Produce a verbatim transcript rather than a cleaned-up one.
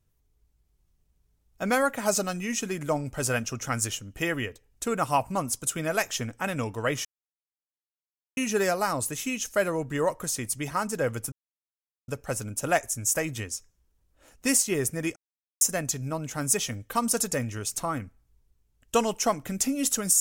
America has an unusually long presidential transition period, two and a half months between election and inauguration. It usually allows the huge federal bureaucracy to be handed over to the president-elect in stages. This year's nearly unprecedented non-transition comes at a dangerous time. Donald Trump continues to insist